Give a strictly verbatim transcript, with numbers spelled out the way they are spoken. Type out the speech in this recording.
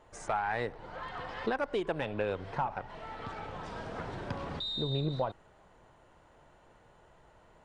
ซ้ายแล้วก็ตีตำแหน่งเดิมครับลูกนี้บอล